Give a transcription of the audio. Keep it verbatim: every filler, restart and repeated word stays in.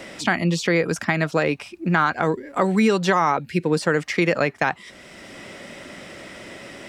restaurant industry, it was kind of like not a, a real job. People would sort of treat it like that.